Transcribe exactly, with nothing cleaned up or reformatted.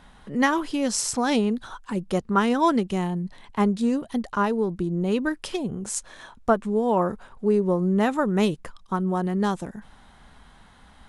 Now he is slain, I get my own again, and you and I will be neighbor kings, but war we will never make on one another."